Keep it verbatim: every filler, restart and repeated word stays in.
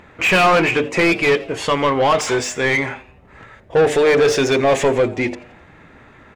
Challenge to take it if someone wants this thing. Hopefully this is enough of a detail.